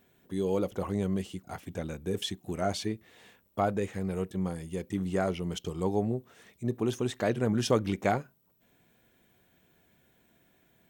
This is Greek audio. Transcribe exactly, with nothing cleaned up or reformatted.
που όλα αυτά τα χρόνια με έχει αφιταλαντεύσει, κουράσει. Πάντα είχα ένα ερώτημα γιατί βιάζομαι στο λόγο μου. Είναι πολλές φορές καλύτερο να μιλήσω αγγλικά